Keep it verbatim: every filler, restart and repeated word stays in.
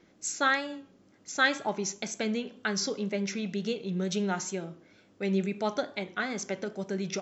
Sign, signs of its expanding unsold inventory began emerging last year when it reported an unexpected quarterly drop